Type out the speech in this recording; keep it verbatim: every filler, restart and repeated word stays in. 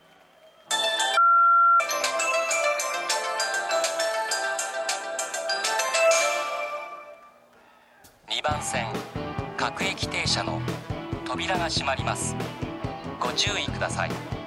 にばん線各駅停車の扉が閉まります。ご注意ください。